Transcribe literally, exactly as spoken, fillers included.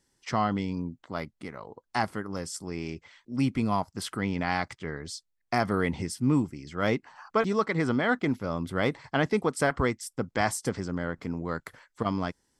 charming, like, you know, effortlessly leaping off the screen actors ever in his movies, right? But you look at his American films, right? And I think what separates the best of his American work from like